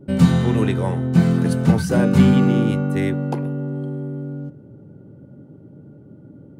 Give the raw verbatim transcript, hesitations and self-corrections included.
Pour nous les grands, responsabilité.